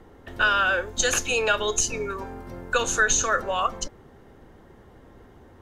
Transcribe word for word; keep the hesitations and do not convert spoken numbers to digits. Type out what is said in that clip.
Um, just being able to go for a short walk